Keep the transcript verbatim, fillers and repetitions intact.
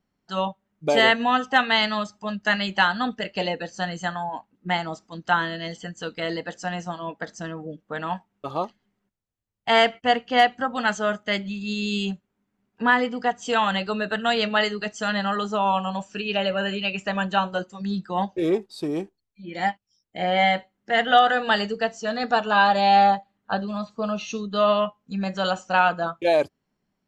C'è Bene. molta meno spontaneità, non perché le persone siano meno spontanee, nel senso che le persone sono persone ovunque, no? Ah, È perché è proprio una sorta di maleducazione, come per noi è maleducazione, non lo so, non offrire le patatine che stai mangiando al tuo amico, sì, sì. dire. Eh, per loro è maleducazione parlare ad uno sconosciuto in mezzo alla strada. Certo.